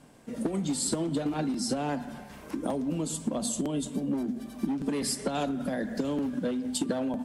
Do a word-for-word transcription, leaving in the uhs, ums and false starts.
condição de analisar algumas situações, como emprestar um cartão e tirar uma